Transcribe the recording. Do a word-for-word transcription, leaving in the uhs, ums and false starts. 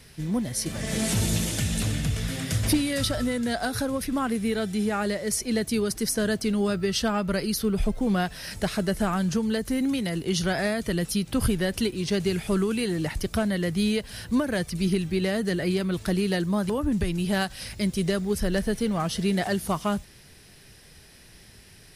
مناسبة. في شأن آخر، وفي معرض رده على أسئلة واستفسارات نواب الشعب، رئيس الحكومة تحدث عن جملة من الإجراءات التي اتخذت لإيجاد الحلول للاحتقان الذي مرت به البلاد الأيام القليلة الماضية، ومن بينها انتداب ثلاثة وعشرين ألف عاطل